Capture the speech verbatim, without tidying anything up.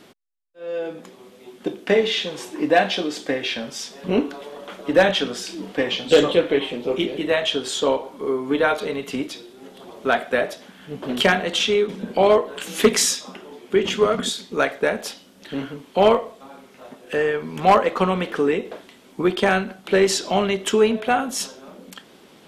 Uh, the patients, edentulous patients, hmm? edentulous patients, denture so, patients, okay. edentulous, so uh, without any teeth, like that, mm-hmm. can achieve or fix bridge works like that, mm-hmm. or uh, more economically, we can place only two implants